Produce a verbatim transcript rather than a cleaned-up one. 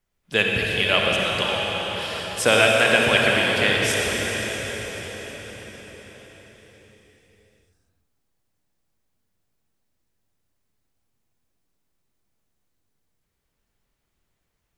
than picking it up as an adult. So that, that definitely could be the case.